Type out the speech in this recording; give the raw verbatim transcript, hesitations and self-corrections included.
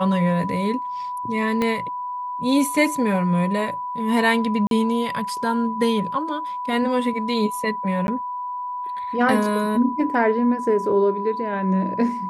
bana göre değil. Yani iyi hissetmiyorum öyle. Herhangi bir dini açıdan değil ama kendimi o şekilde iyi hissetmiyorum. Yani Ee, kesinlikle tercih meselesi olabilir yani.